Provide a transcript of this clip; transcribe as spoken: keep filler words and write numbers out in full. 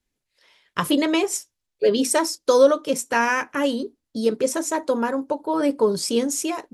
A fin de mes, revisas todo lo que está ahí y empiezas a tomar un poco de conciencia